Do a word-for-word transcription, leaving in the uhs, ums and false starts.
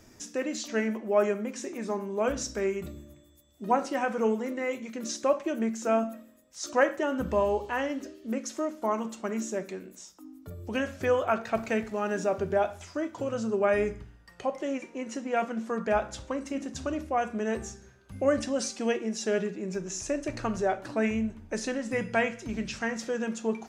Steady stream while your mixer is on low speed. Once you have it all in there, you can stop your mixer, scrape down the bowl and mix for a final twenty seconds. We're going to fill our cupcake liners up about three quarters of the way, pop these into the oven for about twenty to twenty-five minutes or until a skewer inserted into the center comes out clean. As soon as they're baked, you can transfer them to a